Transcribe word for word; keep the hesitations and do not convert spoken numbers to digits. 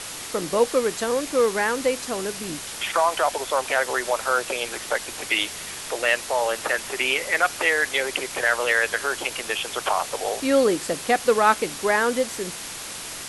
From Boca Raton to around Daytona Beach. Strong tropical storm category one hurricanes expected to be the landfall intensity, and up there near the Cape Canaveral area, the hurricane conditions are possible. Fuel leaks have kept the rocket grounded since